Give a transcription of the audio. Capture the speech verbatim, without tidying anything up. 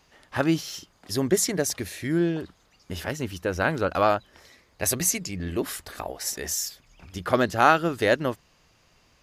habe ich so ein bisschen das Gefühl, ich weiß nicht, wie ich das sagen soll, aber dass so ein bisschen die Luft raus ist. Die Kommentare werden auf